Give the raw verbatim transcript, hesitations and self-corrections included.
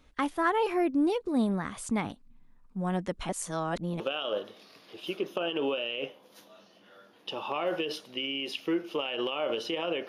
I thought I heard nibbling last night. One of the pets... Valid. If you could find a way to harvest these fruit fly larvae, see how they're